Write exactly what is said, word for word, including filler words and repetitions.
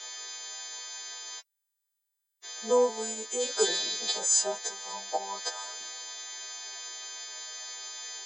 Новые игры двадцатого года.